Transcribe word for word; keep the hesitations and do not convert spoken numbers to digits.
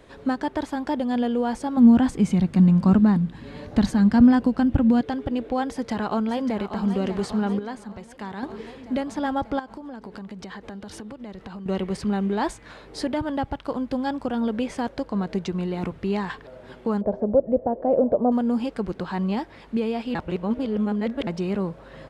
maka tersangka dengan leluasa menguras isi rekening korban. Tersangka melakukan perbuatan penipuan secara online dari tahun dua ribu sembilan belas sampai sekarang, dan selama pelaku melakukan kejahatan tersebut dari tahun dua ribu sembilan belas, sudah mendapat keuntungan kurang lebih satu koma tujuh miliar rupiah. Uang tersebut dipakai untuk memenuhi kebutuhannya, biaya hidup Pajero.